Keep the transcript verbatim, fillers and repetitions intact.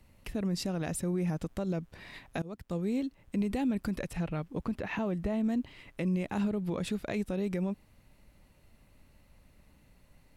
أكثر من شغلة أسويها تتطلب وقت طويل إني دائما كنت أتهرب، وكنت أحاول دائما إني أهرب وأشوف أي طريقة ممكن